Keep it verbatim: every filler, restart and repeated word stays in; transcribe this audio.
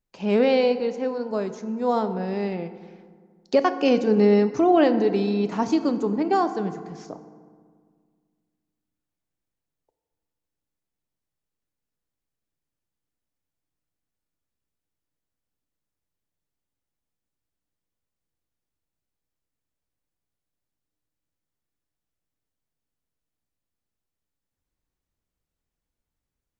계획을 세우는 거의 중요함을 깨닫게 해주는 프로그램들이 다시금 좀 생겨났으면 좋겠어.